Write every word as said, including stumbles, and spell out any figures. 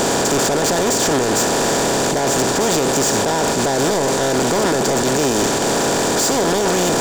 Financial instruments that the project is backed by law and government of the day. So no read